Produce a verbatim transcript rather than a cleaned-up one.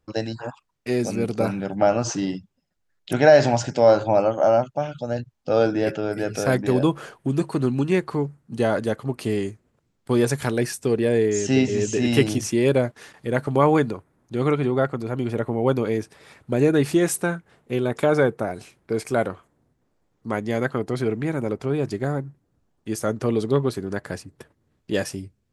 de niño Es con, verdad. con mi hermano, sí. Yo que era eso más que todo, como hablar, hablar paja con él todo el día, E- todo el día, todo el Exacto, día. uno, uno con un muñeco ya, ya como que podía sacar la historia de, Sí, sí, de- de- que sí. quisiera. Era como, ah, bueno, yo creo que yo jugaba con dos amigos, era como, bueno, es mañana hay fiesta en la casa de tal. Entonces, claro, mañana cuando todos se durmieran, al otro día llegaban y estaban todos los gogos en una casita. Y así.